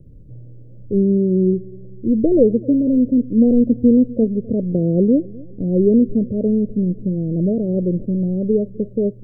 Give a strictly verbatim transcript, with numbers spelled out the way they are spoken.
E, e beleza, eu fui morar em, morar em Campinas por causa do trabalho. Aí eu não tinha parente, não tinha namorada, não tinha nada. E as pessoas